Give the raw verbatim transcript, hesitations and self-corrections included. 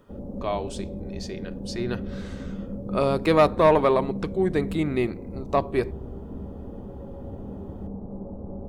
kausi, niin siinä, siinä ää, kevät-talvella, mutta kuitenkin niin Tappiot